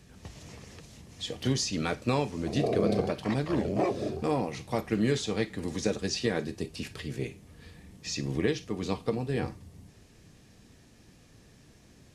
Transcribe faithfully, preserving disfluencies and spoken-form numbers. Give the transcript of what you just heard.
Surtout si maintenant vous me dites que votre patron magouille. Non, je crois que le mieux serait que vous vous adressiez à un détective privé. Si vous voulez, je peux vous en recommander un.